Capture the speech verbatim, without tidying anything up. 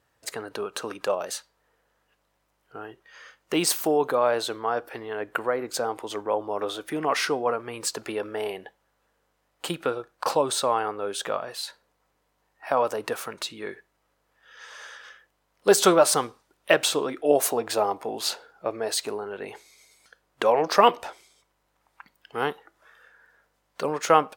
He's going to do it till he dies. Right? These four guys, in my opinion, are great examples of role models. If you're not sure what it means to be a man, keep a close eye on those guys. How are they different to you? Let's talk about some absolutely awful examples of masculinity. Donald Trump. Right? Donald Trump